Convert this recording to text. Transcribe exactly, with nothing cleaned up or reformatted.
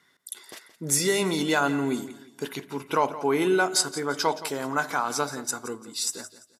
Zia Emilia annuì, perché purtroppo ella sapeva ciò che è una casa senza provviste.